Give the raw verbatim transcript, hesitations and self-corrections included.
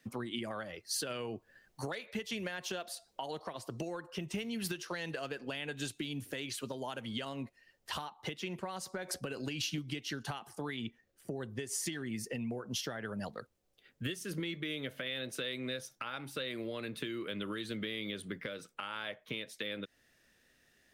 three E R A. So great pitching matchups all across the board. Continues the trend of Atlanta just being faced with a lot of young top pitching prospects, but at least you get your top three for this series in Morton, Strider, and Elder. This is me being a fan and saying this. I'm saying one and two, and the reason being is because I can't stand the